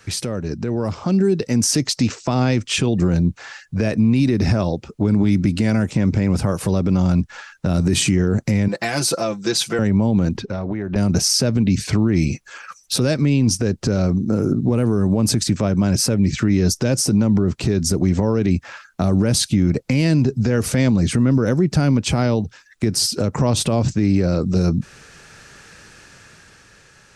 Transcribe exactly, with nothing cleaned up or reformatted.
we started, there were one hundred sixty-five children that needed help when we began our campaign with Heart for Lebanon uh, this year. And as of this very moment, uh, we are down to seventy-three. So that means that uh, whatever one sixty-five minus seventy-three is, that's the number of kids that we've already uh, rescued and their families. Remember, every time a child gets uh, crossed off the uh, the